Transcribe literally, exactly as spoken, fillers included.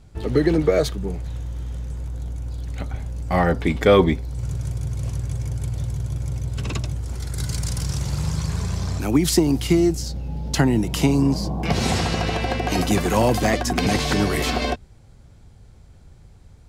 are bigger than basketball. R I P Kobe. Now we've seen kids turn into kings and give it all back to the next generation.